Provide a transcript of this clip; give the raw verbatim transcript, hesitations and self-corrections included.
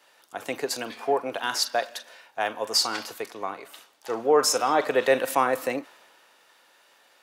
I think it's an important aspect um, of the scientific life. The rewards that I could identify, I think,